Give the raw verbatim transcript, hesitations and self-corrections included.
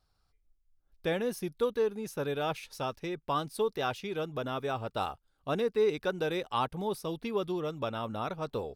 તેણે સિત્તોતેરની સરેરાશ સાથે પાંચસો ત્યાશી રન બનાવ્યા હતા અને તે એકંદરે આઠમો સૌથી વધુ રન બનાવનાર હતો.